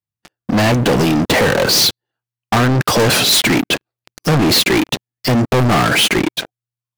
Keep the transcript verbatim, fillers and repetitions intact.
Magdalene Terrace, Arncliffe Street, Levy Street, and Bonar Street.